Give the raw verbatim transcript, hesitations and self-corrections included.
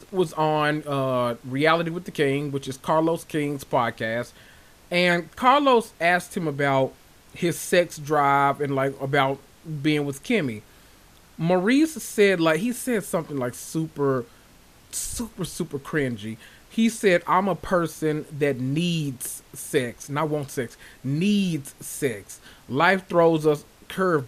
was on uh, Reality with the King, which is Carlos King's podcast. And Carlos asked him about his sex drive and like about being with Kimmy. Maurice said like, he said something like super, super, super cringy. He said, I'm a person that needs sex, not want sex, needs sex. Life throws us curve